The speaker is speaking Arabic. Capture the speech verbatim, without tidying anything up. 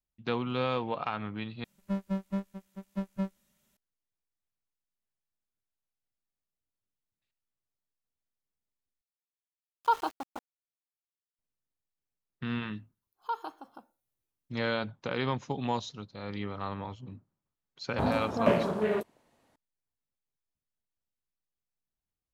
دولة وقع ما بين هند. امم هي تقريبا فوق مصر تقريبا على ما أظن. سهلها لك خالص.